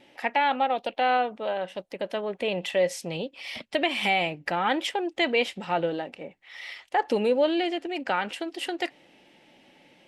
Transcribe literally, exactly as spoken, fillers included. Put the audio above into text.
লেখাটা আমার অতটা আহ, সত্যি কথা বলতে ইন্টারেস্ট নেই। তবে হ্যাঁ, গান শুনতে বেশ ভালো লাগে। তা তুমি বললে যে তুমি গান শুনতে শুনতে